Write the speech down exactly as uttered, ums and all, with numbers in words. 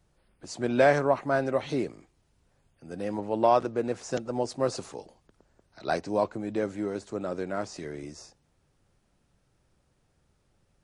Bismillahir Rahmanir Rahim. In the name of Allah, the Beneficent, the Most Merciful. I'd like to welcome you, dear viewers, to another in our series,